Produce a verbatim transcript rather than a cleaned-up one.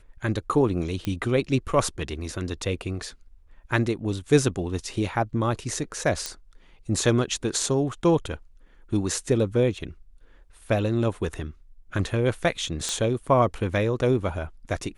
and accordingly he greatly prospered in his undertakings. And it was visible that he had mighty success, insomuch that Saul's daughter, who was still a virgin, fell in love with him, and her affection so far prevailed over her that it